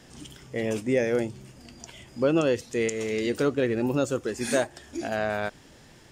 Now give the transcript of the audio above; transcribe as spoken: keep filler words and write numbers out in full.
el día de hoy. Bueno, este, yo creo que le tenemos una sorpresita a